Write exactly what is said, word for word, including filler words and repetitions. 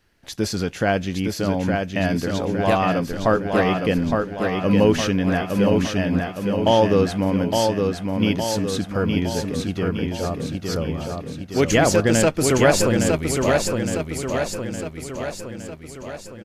This is a tragedy this film, is a tragedy and there's a lot of heartbreak and heartbreak, emotion in that emotion. All those moments, all those moments needed some superb music, and he did a great job. Which yeah, we set this up as a wrestling movie.